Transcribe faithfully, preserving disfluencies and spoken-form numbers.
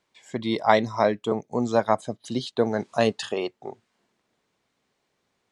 für die Einhaltung unserer Verpflichtungen eintreten.